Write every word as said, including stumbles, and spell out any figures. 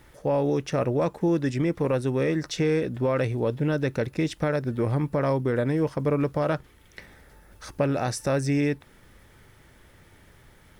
خواو چارواکو د جمعې په ورځ ویل چې دواړه هیوادونه د کړکېچ په اړه د دوهم پړاو بیړنیو خبرو لپاره خپل استازي